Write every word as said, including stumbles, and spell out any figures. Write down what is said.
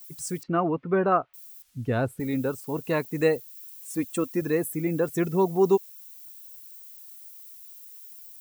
Light ಸ್ವಿಚ್ನ ಒತ್ತಬೇಡ. Gas cylinder ಸೋರ್ಕೆ ಆಗ್ತಿದೆ. Switch ಒತ್ತಿದ್ರೆ cylinder ಸಿಡ್ದ್ ಹೋಗ್ಬೋದು.